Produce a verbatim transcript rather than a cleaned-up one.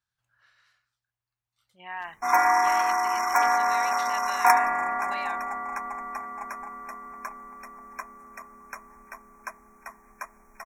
Yeah, yeah, it's, it's, it's a very clever um, way of.